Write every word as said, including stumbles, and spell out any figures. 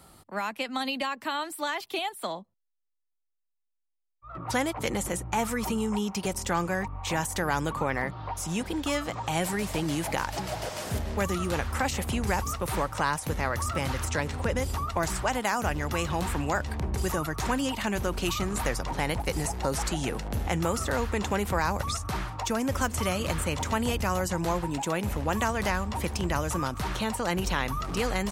rocketmoney.com slash cancel. Planet Fitness has everything you need to get stronger just around the corner, so you can give everything you've got. Whether you want to crush a few reps before class with our expanded strength equipment or sweat it out on your way home from work. With over twenty-eight hundred locations, there's a Planet Fitness close to you, and most are open twenty-four hours. Join the club today and save twenty-eight dollars or more when you join for one dollar down, fifteen dollars a month. Cancel anytime. Deal ends